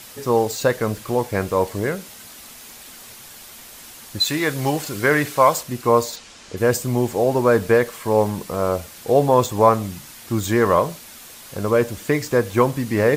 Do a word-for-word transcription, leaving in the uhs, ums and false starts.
little second clock hand over here. You see it moved very fast because it has to move all the way back from uh, almost one to zero. And the way to fix that jumpy behavior